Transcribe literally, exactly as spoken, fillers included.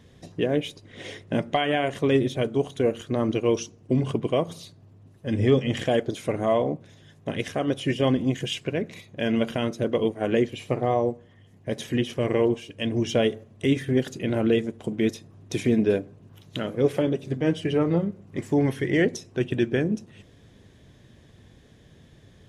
Juist. Nou, een paar jaren geleden is haar dochter genaamd Roos omgebracht. Een heel ingrijpend verhaal. Nou, ik ga met Suzanne in gesprek en we gaan het hebben over haar levensverhaal, het verlies van Roos en hoe zij evenwicht in haar leven probeert te vinden. Nou, heel fijn dat je er bent, Suzanne. Ik voel me vereerd dat je er bent.